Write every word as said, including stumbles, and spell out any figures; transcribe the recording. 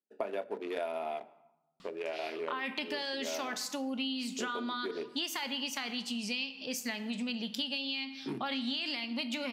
España podía article, short stories, drama, ये सारी की सारी चीज़ें इस लैंग्वेज में लिखी गई हैं और ये लैंग्वेज जो